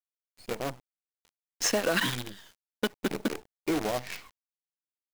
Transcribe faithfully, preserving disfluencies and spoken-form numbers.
Será? Será? Eu, eu acho